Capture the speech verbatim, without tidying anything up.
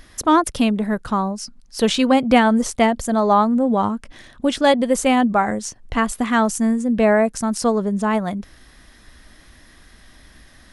Response came to her calls, so she went down the steps and along the walk which led to the sandbars, past the houses and barracks on Sullivan's Island.